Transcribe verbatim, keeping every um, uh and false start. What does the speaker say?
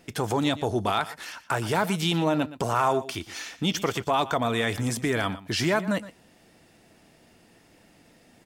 to vonia po hubách a ja vidím len plávky. Nič proti plávkam, ale ja ich nezbieram. Žiadne